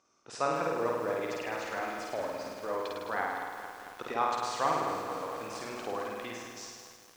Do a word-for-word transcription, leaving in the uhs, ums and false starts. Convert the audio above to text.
The son had a rope ready to cast round its horns and throw it to the ground, but the ox was stronger than the rope and soon tore it in pieces.